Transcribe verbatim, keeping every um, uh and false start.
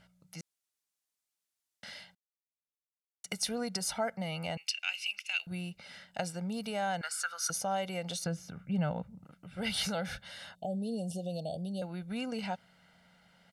It's really disheartening, and I think that we, as the media and as civil society, and just as, you know, regular Armenians living in Armenia, we really have